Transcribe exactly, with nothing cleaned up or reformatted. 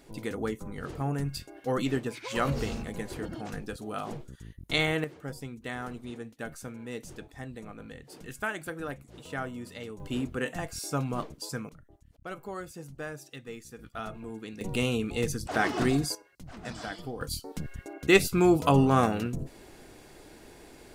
to get away from your opponent, or either just jumping against your opponent as well. And pressing down, you can even duck some mids depending on the mids. It's not exactly like Xiao Yu's A O P, but it acts somewhat similar. But of course, his best evasive uh, move in the game is his back threes and back fours. This move alone